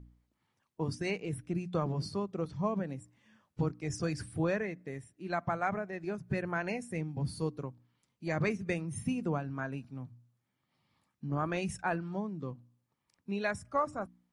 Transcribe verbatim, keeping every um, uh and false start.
Os he escrito a vosotros jóvenes, porque sois fuertes y la palabra de Dios permanece en vosotros y habéis vencido al maligno. No améis al mundo, ni las cosas